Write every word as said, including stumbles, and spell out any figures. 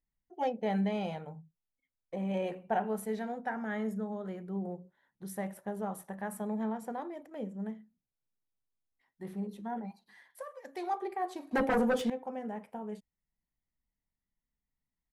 Tô entendendo. É, para você já não tá mais no rolê do, do sexo casual, você tá caçando um relacionamento mesmo, né? Definitivamente. Sabe, tem um aplicativo que depois eu vou te recomendar que talvez